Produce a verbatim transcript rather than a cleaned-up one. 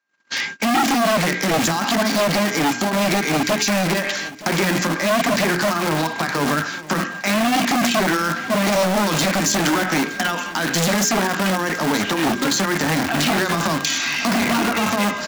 Anything you get, any document you get, any form you get, any picture you get, again, from any computer, come on, I'm going to walk back over, from any computer in the world, you can send directly. And I'll, uh, did you guys see what happened already? Oh wait, don't move, don't stay right there, hang on. I'm trying to grab my phone. Okay, I've got my phone.